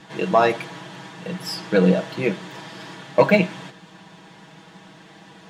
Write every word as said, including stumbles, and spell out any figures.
you'd like. It's really up to you. Okay.